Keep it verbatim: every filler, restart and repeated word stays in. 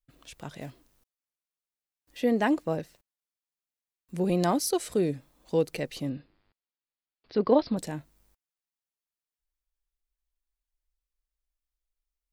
sprach er. »Schönen Dank, Wolf.« »Wo hinaus so früh, Rotkäppchen?« »Zur Großmutter.«